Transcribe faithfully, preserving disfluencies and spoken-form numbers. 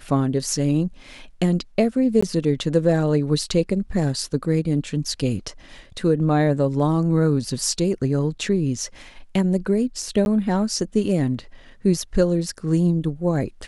fond of saying, and every visitor to the valley was taken past the great entrance gate to admire the long rows of stately old trees and the great stone house at the end, whose pillars gleamed white